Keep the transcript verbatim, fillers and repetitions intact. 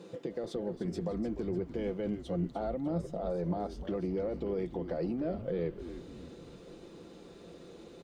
En este caso, principalmente lo que ustedes ven son armas, además clorhidrato de cocaína. Eh,